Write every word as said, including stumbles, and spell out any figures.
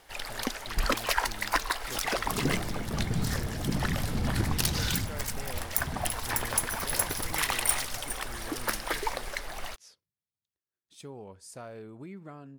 Sure, so we run